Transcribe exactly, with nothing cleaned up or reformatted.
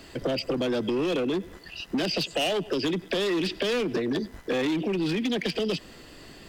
a classe trabalhadora, né? Nessas pautas ele, eles perdem, né? É, inclusive na questão das